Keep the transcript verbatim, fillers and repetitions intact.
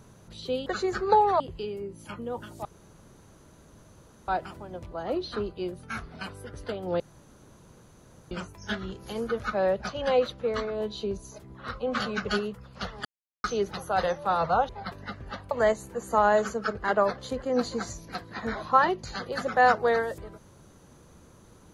She, but she's more, she is not quite, quite point of play. She is sixteen weeks. It's the end of her teenage period. She's in puberty. She is beside her father. Less the size of an adult chicken. She's, her height is about where it